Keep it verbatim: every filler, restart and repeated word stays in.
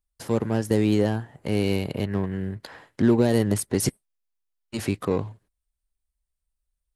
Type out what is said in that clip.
formas de vida eh, en un lugar en específico.